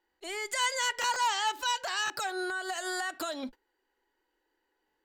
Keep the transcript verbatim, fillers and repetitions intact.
Ijanya kale fata kon no lelle kon